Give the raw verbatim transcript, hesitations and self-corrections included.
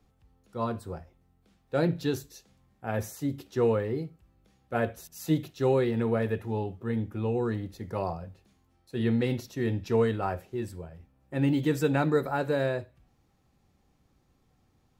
God's way. Don't just uh, seek joy, but seek joy in a way that will bring glory to God. So you're meant to enjoy life His way. And then he gives a number of other